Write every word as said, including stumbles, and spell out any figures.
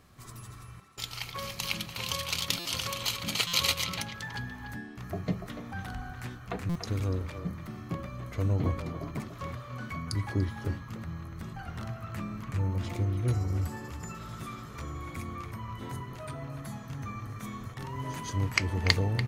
그래서 전어가 익고 있어. 너무 맛있겠는데? 진흙에서 받아온